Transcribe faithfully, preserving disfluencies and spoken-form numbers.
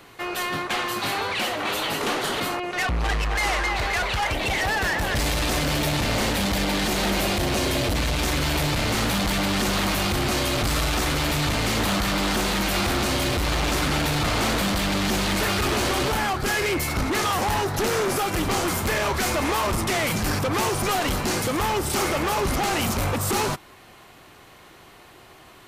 The most money, the most, the most honey. It's so